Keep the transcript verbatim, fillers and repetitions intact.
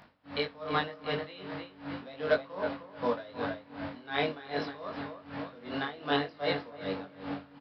ए four minus ए three value रखो four आएगा, nine minus four sorry nine minus five four आएगा।